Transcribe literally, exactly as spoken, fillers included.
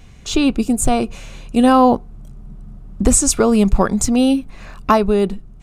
cheap. You can say, you know, this is really important to me. I would